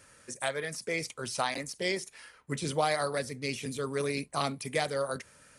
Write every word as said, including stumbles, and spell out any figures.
is evidence-based or science-based, which is why our resignations are really um, together are